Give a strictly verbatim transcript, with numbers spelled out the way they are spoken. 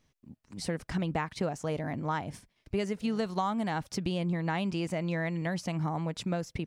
sort of coming back to us later in life. Because if you live long enough to be in your nineties and you're in a nursing home, which most people